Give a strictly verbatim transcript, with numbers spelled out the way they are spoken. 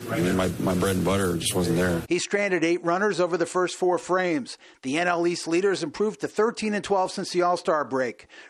I mean, my, my bread and butter just wasn't there. He stranded eight runners over the first four frames. The N L East leaders improved to thirteen and twelve since the All-Star break.